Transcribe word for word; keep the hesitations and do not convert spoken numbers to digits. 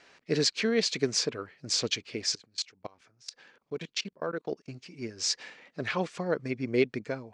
It is curious to consider, in such a case as Mister Boffin's, what a cheap article ink is, and how far it may be made to go.